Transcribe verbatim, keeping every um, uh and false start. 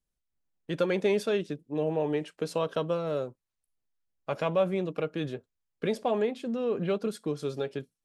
E também tem isso aí, que normalmente o pessoal acaba, acaba vindo para pedir. Principalmente do, de outros cursos, né? Que